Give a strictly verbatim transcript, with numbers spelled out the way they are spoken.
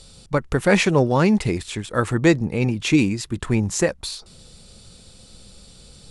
But professional wine tasters are forbidden any cheese between sips.